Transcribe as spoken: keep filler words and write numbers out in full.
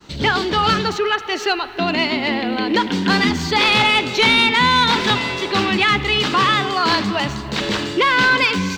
Dondolando sulla stessa mattonella, no, non essere geloso, siccome gli altri fanno questo, non è